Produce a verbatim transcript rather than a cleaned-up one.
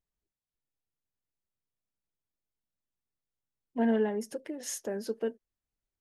Bueno, la he visto que están súper